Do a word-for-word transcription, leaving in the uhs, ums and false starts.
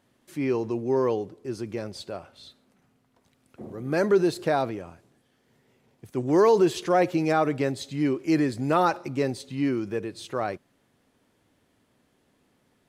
feel the world is against us. Remember this caveat. If the world is striking out against you, it is not against you that it strikes.